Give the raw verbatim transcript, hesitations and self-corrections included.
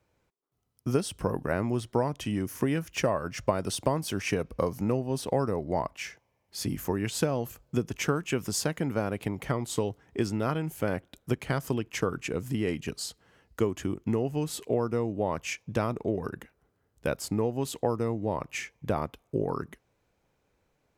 This program was brought to you free of charge by the sponsorship of Novus Ordo Watch. See for yourself that the Church of the Second Vatican Council is not in fact the Catholic Church of the ages. Go to novus ordo watch dot org. That's novus ordo watch dot org.